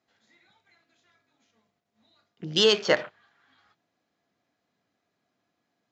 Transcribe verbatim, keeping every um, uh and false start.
ветер